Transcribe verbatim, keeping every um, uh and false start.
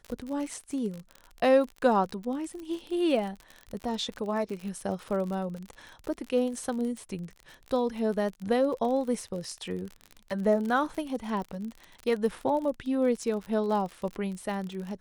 But why steal? Oh God, why isn't he here? Natásha quieted herself for a moment, but again some instinct told her that though all this was true, and though nothing had happened, yet the former purity of her love for Prince Andrew had